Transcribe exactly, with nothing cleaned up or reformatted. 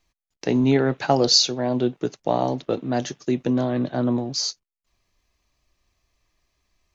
They near a palace surrounded with wild but magically benign animals.